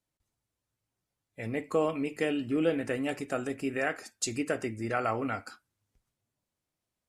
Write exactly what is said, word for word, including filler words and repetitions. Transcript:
Eneko, Mikel, Julen eta Iñaki taldekideak txikitatik dira lagunak.